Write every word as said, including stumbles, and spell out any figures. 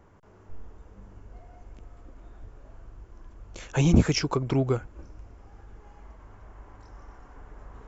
а я не хочу как друга